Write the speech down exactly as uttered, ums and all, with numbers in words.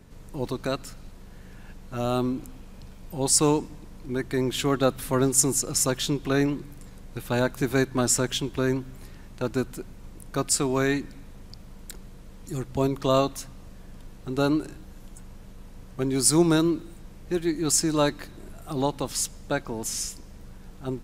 AutoCAD. Um, also making sure that, for instance, a section plane, if I activate my section plane, that it cuts away your point cloud, and then when you zoom in, here you, you see like a lot of speckles, and